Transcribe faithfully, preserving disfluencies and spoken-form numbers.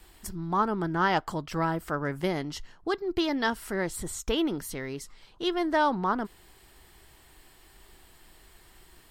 His monomaniacal drive for revenge wouldn't be enough for a sustaining series, even though mono